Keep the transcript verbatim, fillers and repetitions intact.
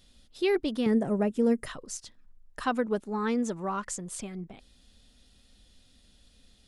Here began the irregular coast, covered with lines of rocks and sandbanks.